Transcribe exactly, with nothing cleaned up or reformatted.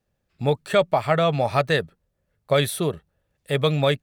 ମୁଖ୍ୟ ପାହାଡ଼ ମହାଦେବ୍, କୈସୁର୍ ଏବଂ ମୈ.